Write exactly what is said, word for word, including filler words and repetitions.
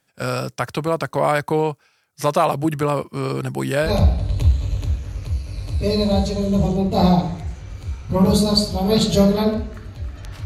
tak to byla taková jako zlatá labuť byla, nebo je.